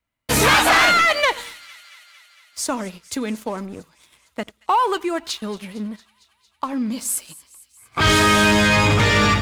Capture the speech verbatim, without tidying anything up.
Listen! Sorry to inform you that all of your children are missing.